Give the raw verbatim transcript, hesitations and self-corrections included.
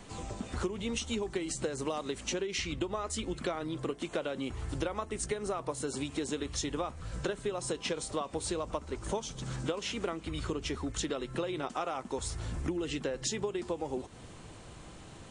Chrudimští hokejisté zvládli včerejší domácí utkání proti Kadani. V dramatickém zápase zvítězili tři dva. Trefila se čerstvá posila Patrik Fošt, další branky Východočechů přidali Klejna a Rákos. Důležité tři body pomohou